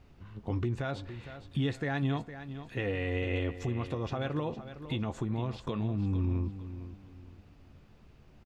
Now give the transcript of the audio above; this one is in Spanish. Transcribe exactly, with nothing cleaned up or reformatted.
con pinzas, y este año eh, fuimos todos a verlo y no fuimos con un